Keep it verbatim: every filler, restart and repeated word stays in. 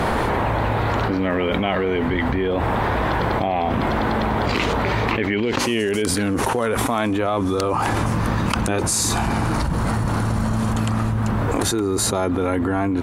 It's not really, not really a big deal. Um, if you look here, it is doing quite a fine job though. That's, this is the side that I grinded